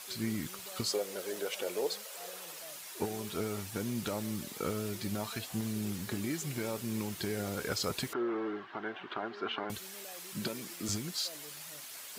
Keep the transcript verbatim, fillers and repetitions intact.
die kriegst du dann in der Regel schnell los. Und äh, wenn dann äh, die Nachrichten gelesen werden und der erste Artikel Financial Times erscheint, dann sinkt